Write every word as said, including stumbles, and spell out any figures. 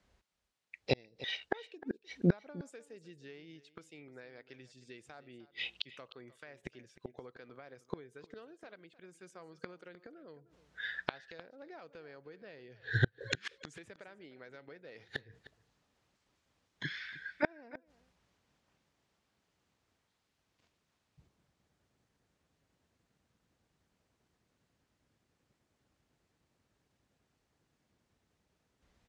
É, eu acho que dá pra você ser D J, tipo assim, né, aqueles D Js, sabe, que tocam em festa, que eles ficam colocando várias coisas. Acho que não necessariamente precisa ser só música eletrônica, não. Acho que é legal também, é uma boa ideia. Não sei se é pra mim, mas é uma boa ideia.